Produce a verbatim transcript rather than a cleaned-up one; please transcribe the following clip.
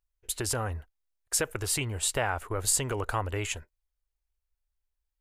design, except for the senior staff who have single accommodation.